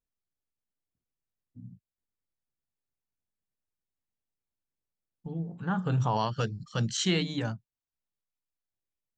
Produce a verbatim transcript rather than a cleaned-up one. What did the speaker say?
哦，那很好啊，很很惬意啊。